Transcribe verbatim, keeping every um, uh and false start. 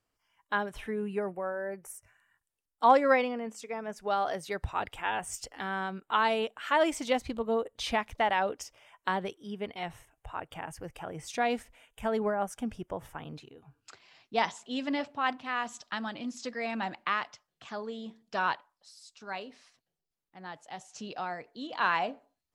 um, through your words, all your writing on Instagram, as well as your podcast. Um, I highly suggest people go check that out, uh, the Even If podcast with Kelly Strife. Kelly, where else can people find you? Yes, Even If podcast. I'm on Instagram. I'm at kelly dot strife, and that's S T R E I